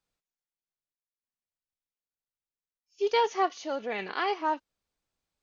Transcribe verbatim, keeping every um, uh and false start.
She does have children. I have